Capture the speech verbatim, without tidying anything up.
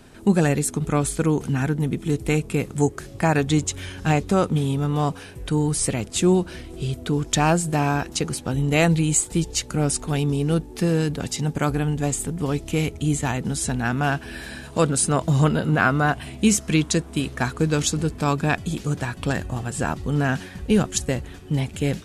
u galerijskom prostoru Narodne biblioteke Vuk Karadžić, a eto mi imamo tu sreću i tu čast da će gospodin Dejan Ristić kroz koji minut doći na program dvesta dva i zajedno sa nama, odnosno on nama, ispričati kako je došlo do toga i odakle ova zabuna i uopšte neke